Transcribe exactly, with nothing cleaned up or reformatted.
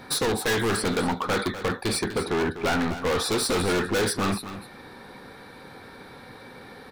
also favors a democratic participatory planning process as a replacement